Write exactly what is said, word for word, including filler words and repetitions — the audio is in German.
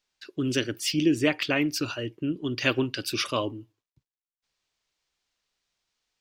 unsere Ziele sehr klein zu halten und herunterzuschrauben.